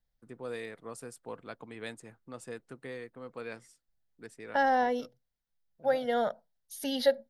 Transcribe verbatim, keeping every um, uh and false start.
este tipo de roces por la convivencia. No sé, ¿tú qué, qué me podrías decir al respecto? Ay, Ajá. bueno, sí, yo